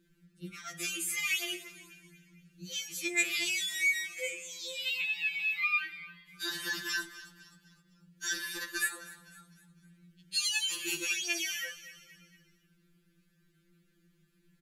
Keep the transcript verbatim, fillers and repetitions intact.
You know what they say? Use your hand. Yeah. Uh-huh. Uh-huh. Yeah.